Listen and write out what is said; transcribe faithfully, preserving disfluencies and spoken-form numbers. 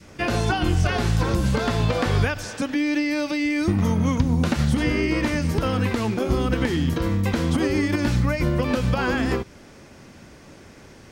That's the beauty of you. Sweet as honey from the honeybee. Sweet as grape from the vine.